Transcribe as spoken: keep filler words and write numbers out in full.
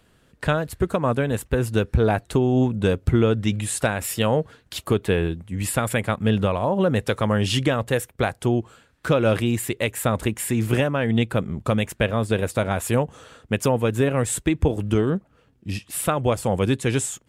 Quand tu peux commander une espèce de plateau de plat dégustation qui coûte huit cent cinquante mille dollars, là, mais tu as comme un gigantesque plateau coloré, c'est excentrique, c'est vraiment unique comme, comme expérience de restauration. Mais tu sais, on va dire un souper pour deux, sans boisson. On va dire que tu as juste